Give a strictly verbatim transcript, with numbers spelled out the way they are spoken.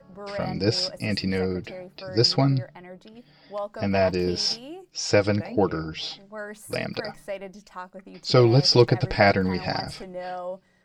from this antinode to this one, and that is seven quarters lambda. So let's look at the pattern we have.